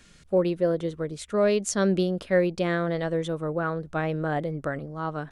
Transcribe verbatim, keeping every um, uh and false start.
forty villages were destroyed, some being carried down and others overwhelmed by mud and burning lava.